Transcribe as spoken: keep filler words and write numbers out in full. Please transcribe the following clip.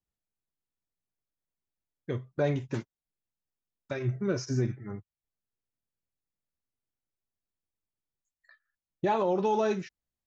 Yok, ben gittim. Ben gittim de siz de gitmediniz. Yani orada olay